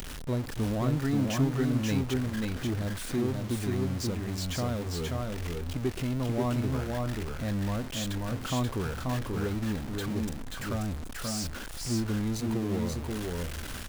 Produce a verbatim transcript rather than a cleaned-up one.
Like the wandering like children of nature, who had filled the dreams of his childhood, childhood, he became a he wanderer, became a wanderer and marched, and marched a conqueror, conqueror radiant, radiant with triumph through the musical world.